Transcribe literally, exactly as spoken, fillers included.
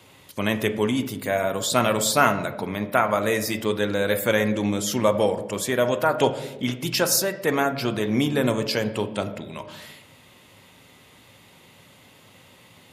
Esponente politica Rossana Rossanda commentava l'esito del referendum sull'aborto. Si era votato il diciassette maggio del millenovecentottantuno.